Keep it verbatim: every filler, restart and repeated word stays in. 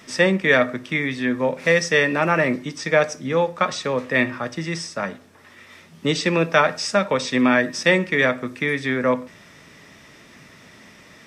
せんきゅうひゃくきゅうじゅうご、へいせいななねんいちがつようか昇天はちじゅっさい。西牟田千佐子姉妹、せんきゅうひゃくきゅうじゅうろく